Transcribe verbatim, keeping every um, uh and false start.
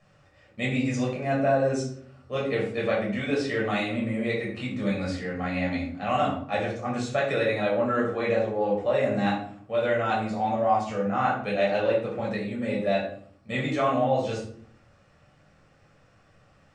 Maybe he's looking at that as, look, if, if I could do this here in Miami, maybe I could keep doing this here in Miami. I don't know. I just, I'm just speculating, and I wonder if Wade has a role to play in that, whether or not he's on the roster or not. But I, I like the point that you made that maybe John Wall is just